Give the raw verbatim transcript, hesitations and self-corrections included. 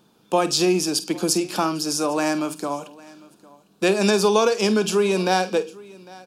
by Jesus because he comes as the Lamb of God. And there's a lot of imagery in that that